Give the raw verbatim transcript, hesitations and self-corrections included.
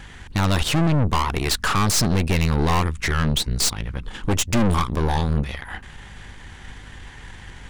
Now, the human body is constantly getting a lot of germs inside of it, which do not belong there.